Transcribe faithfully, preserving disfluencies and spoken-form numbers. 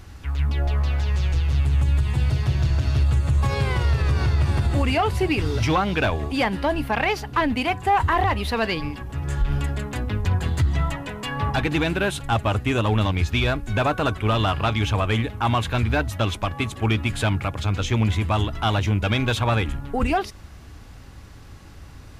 Oriol Civil, Joan Grau i Antoni Ferrés en directe a Ràdio Sabadell. Aquest divendres, a partir de la una del migdia, debat electoral a Ràdio Sabadell amb els candidats dels partits polítics amb representació municipal a l'Ajuntament de Sabadell. Oriol